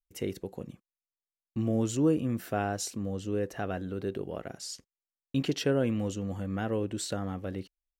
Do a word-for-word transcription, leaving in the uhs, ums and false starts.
مدیتیت بکنیم. موضوع این فصل موضوع تولد دوباره است. اینکه چرا این موضوع مهمه رو دوست دارم اول یک